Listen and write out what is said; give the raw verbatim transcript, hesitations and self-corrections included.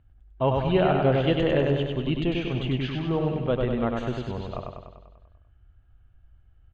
Auch hier engagierte er sich politisch und hielt Schulungen über den Marxismus ab.